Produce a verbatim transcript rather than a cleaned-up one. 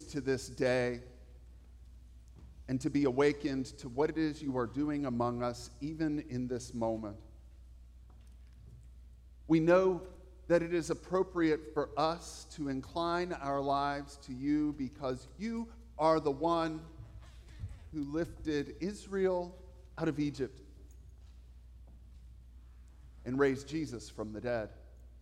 to this day and to be awakened to what it is you are doing among us, even in this moment. We know that it is appropriate for us to incline our lives to you because you are the one who lifted Israel out of Egypt and raised Jesus from the dead.